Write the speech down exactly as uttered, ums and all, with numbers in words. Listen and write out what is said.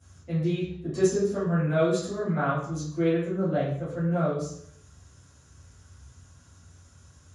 Indeed, the distance from her nose to her mouth was greater than the length of her nose.